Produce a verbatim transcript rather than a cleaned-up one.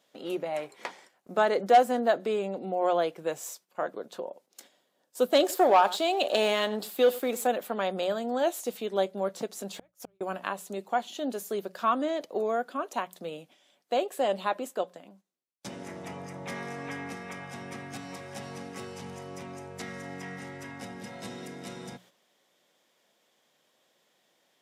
eBay, but it does end up being more like this hardwood tool. So thanks for watching, and feel free to sign up for my mailing list if you'd like more tips and tricks, or you want to ask me a question, just leave a comment or contact me. Thanks, and happy sculpting.